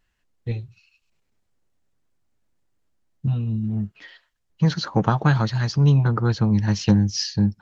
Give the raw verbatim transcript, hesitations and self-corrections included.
对，嗯，听说丑八怪好像还是另一个歌手给他写的词，